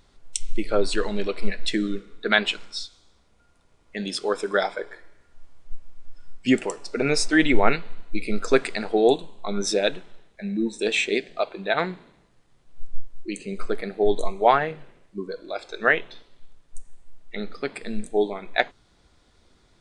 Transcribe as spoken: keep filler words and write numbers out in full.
because you're only looking at two dimensions in these orthographic viewports. But in this three D one, we can click and hold on the Z and move this shape up and down. We can click and hold on Y, move it left and right, and click and hold on X